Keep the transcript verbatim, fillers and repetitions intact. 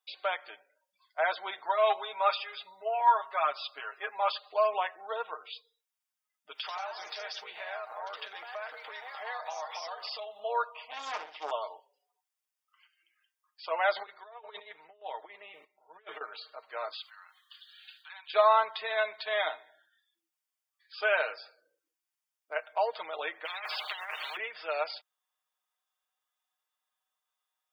expected. As we grow, we must use more of God's Spirit. It must flow like rivers. The trials and tests we have are to, in fact, prepare our hearts so more can flow. So as we grow, we need more. We need rivers of God's Spirit. And John ten ten says that ultimately God's Spirit leads us